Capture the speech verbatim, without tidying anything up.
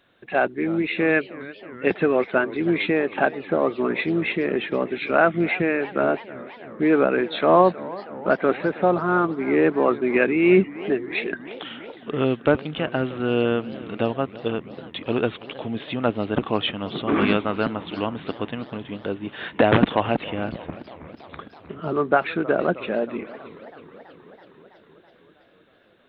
تدوین میشه، اعتبار سنجی میشه، تدریس آزمایشی میشه، اشاعاتش رفع میشه، بعد میره برای چاپ و تا سه سال هم دیگه بازنگری نمیشه. بعد اینکه از در واقع از کمیسیون از نظر کارشناسان یا از نظر مسئولان استفاده میکنه تو این قضیه، دعوت خواهد کرد؟ الان بخش رو دعوت کردیم.